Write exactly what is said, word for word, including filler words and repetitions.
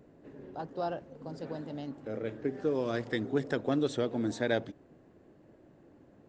actuar consecuentemente. Respecto a esta encuesta, ¿cuándo se va a comenzar a aplicar?